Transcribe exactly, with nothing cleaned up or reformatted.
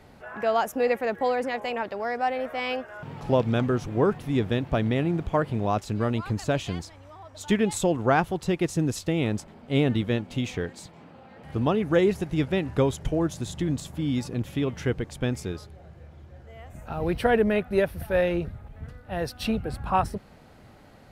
Go a lot smoother for the pullers and everything, don't have to worry about anything. Club members worked the event by manning the parking lots and running concessions. Students sold raffle tickets in the stands and event t-shirts. The money raised at the event goes towards the students' fees and field trip expenses. Uh, we try to make the F F A as cheap as possible.